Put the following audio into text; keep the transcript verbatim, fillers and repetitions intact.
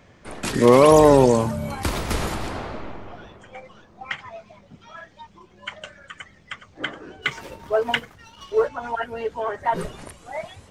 Bro.